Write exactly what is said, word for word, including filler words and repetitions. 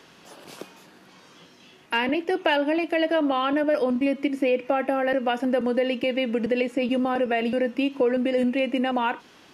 அனைத்து பல்கலைக்கழக மாணவர் ஒன்றியத்தின் செயற்பாட்டாளர் வசந்த முதலிகேவை விடுதலை செய்யுமாறு வலியுறுத்தி கொழும்பில் இன்றைய தினம்